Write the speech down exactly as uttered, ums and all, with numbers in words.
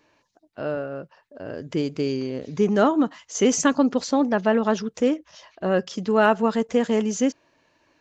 euh, euh, des, des, des normes, c'est cinquante pour cent de la valeur ajoutée euh, qui doit avoir été réalisée